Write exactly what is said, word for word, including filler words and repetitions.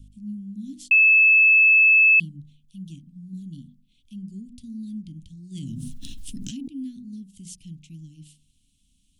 and you must and get money and go to London to live, for I do not love this country life.